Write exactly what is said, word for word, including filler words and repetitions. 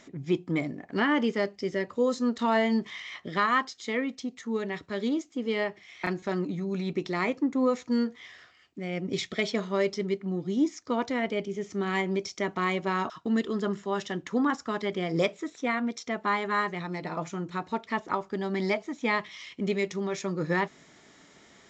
widmen. Na, dieser, dieser großen, tollen Rad-Charity-Tour nach Paris, die wir Anfang Juli begleiten durften. Ich spreche heute mit Maurice Gotter, der dieses Mal mit dabei war, und mit unserem Vorstand Thomas Gotter, der letztes Jahr mit dabei war. Wir haben ja da auch schon ein paar Podcasts aufgenommen letztes Jahr, in dem ihr Thomas schon gehört